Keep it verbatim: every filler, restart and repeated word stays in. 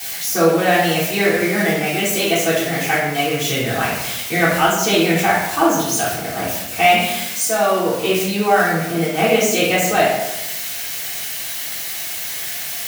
So what I mean, if you're if you're in a negative state, guess what? You're going to attract negative shit in your life. You're in a positive state, you're going to attract positive stuff in your life. Okay? So if you are in a negative state, guess what?